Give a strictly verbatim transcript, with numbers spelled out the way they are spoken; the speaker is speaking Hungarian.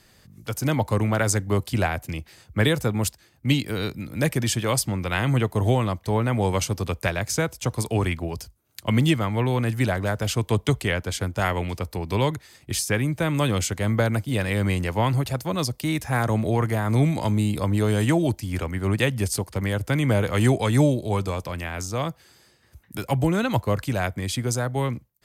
tehát nem akarunk már ezekből kilátni. Mert érted, most mi, neked is, hogy azt mondanám, hogy akkor holnaptól nem olvashatod a Telexet, csak az Origót. Ami nyilvánvalóan egy világlátásottól tökéletesen távolmutató dolog, és szerintem nagyon sok embernek ilyen élménye van, hogy hát van az a két-három orgánum, ami, ami olyan jót ír, amivel úgy egyet szoktam érteni, mert a jó, a jó oldalt anyázza, de abból ő nem akar kilátni, és igazából